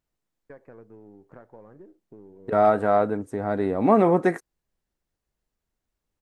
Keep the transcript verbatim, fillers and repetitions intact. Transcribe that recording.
Que é aquela do Cracolândia? Do... Já, já, da M C Haria. Mano, eu vou ter que